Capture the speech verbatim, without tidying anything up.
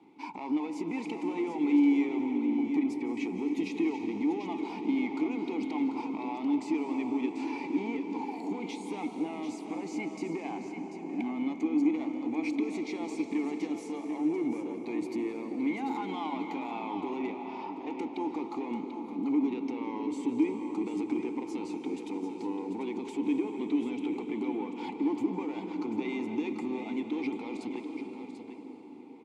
А в Новосибирске твоем и, в принципе, вообще в двадцати четырёх регионах, и Крым тоже там а, аннексированный будет. И хочется а, спросить тебя, а, на твой взгляд, во что сейчас превратятся выборы? То есть у меня аналог а, в голове – это то, как а, выглядят а, суды, когда закрытые процессы. То есть вот, а, вроде как суд идет, но ты узнаешь только приговор. И вот выборы, когда есть ДЭК, они тоже кажутся такими.